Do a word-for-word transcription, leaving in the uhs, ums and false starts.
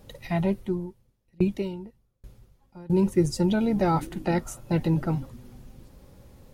Added to retained earnings is generally the after-tax net income.